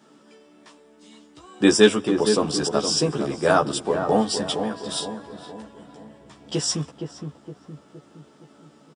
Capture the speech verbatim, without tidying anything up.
Desejo que possamos estar sempre ligados por bons sentimentos. Que sim, que sim, que sim.